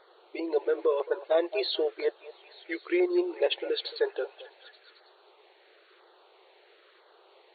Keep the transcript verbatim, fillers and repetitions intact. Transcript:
being a member of an anti-Soviet Ukrainian nationalist center.